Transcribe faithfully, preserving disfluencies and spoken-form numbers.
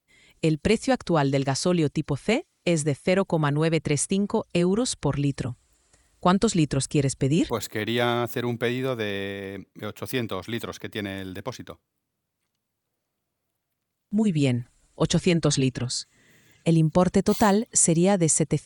El precio actual del gasóleo tipo C es de cero coma novecientos treinta y cinco euros por litro. ¿Cuántos litros quieres pedir? Pues quería hacer un pedido de ochocientos litros que tiene el depósito. Muy bien, ochocientos litros. El importe total sería de setecientos